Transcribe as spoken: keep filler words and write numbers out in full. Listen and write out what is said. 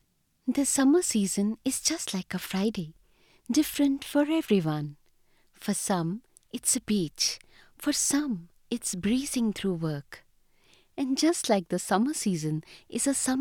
The summer season is just like a Friday, different for everyone. For some, it's a beach. For some, it's breezing through work. And just like the summer season is a summer